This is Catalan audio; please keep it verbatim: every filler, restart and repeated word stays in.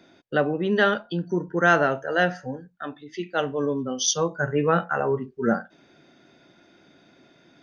La bobina incorporada al telèfon amplifica el volum del so que arriba a l'auricular.